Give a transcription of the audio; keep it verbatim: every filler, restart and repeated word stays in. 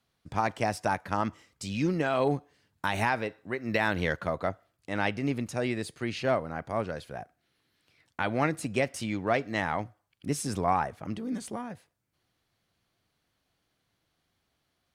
podcast dot com. Do you know, I have it written down here, Coca, and I didn't even tell you this pre-show, and I apologize for that. I wanted to get to you right now. This is live. I'm doing this live.